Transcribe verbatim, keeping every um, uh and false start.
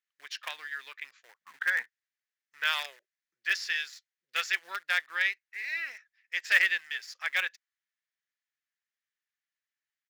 which color you're looking for. Okay. Now, this is, does it work that great? Eh, it's a hit and miss. I gotta